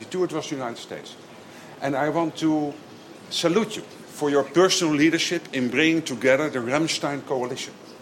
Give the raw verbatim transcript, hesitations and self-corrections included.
You toured across the United States. And I want to salute you for your personal leadership in bringing together the Ramstein coalition.